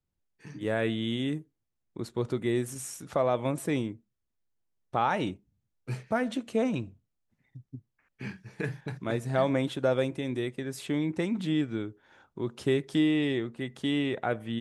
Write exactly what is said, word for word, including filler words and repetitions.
E aí os portugueses falavam assim: pai? Pai de quem? Mas realmente dava a entender que eles tinham entendido o que que, o que que havia